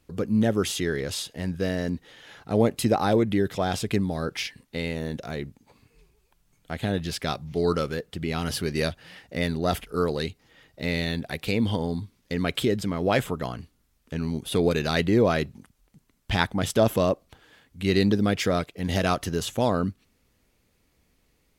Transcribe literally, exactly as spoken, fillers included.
but never serious. And then I went to the Iowa Deer Classic in March, and I I kind of just got bored of it, to be honest with you, and left early. And I came home, and my kids and my wife were gone. And so what did I do? I pack my stuff up, get into my truck, and head out to this farm.